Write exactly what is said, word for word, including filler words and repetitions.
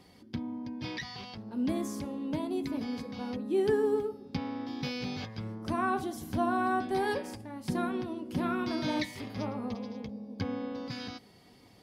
I miss so many things about you. Clouds just flood the sky, sun won't come unless you call.